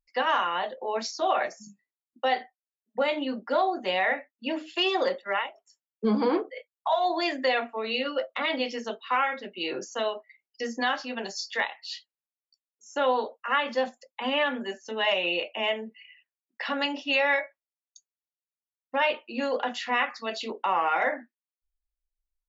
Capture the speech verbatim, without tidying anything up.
God or source. But when you go there, you feel it, right? Mm-hmm. It's always there for you, and it is a part of you. So it is not even a stretch. So I just am this way. And coming here, right, you attract what you are.